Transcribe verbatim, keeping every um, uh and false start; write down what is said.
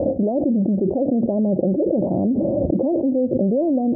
Die Leute, die diese Technik damals entwickelt haben, die konnten sich in dem Moment